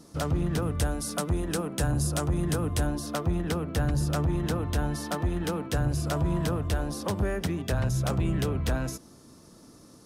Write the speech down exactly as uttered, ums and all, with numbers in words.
I will low dance, I will low dance, I will low dance, I will low dance, I will low dance, I will low dance, I will low dance, oh baby dance, I will low dance.